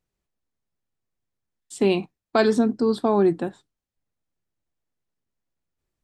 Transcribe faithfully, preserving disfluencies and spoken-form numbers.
Sí. ¿Cuáles son tus favoritas?